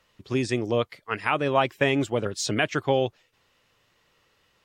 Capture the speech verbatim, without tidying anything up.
pleasing look on how they like things, whether it's symmetrical,